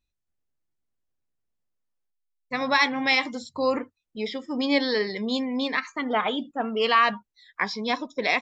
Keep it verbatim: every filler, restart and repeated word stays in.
سموا بقى ان هم ياخدوا سكور، يشوفوا مين ال... مين مين احسن لعيب كان بيلعب، عشان ياخد في الاخر